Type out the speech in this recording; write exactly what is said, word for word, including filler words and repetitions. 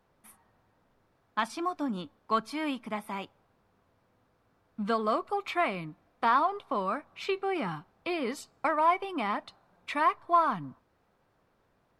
足元にご注意ください。The local train bound for Shibuya is arriving at track one.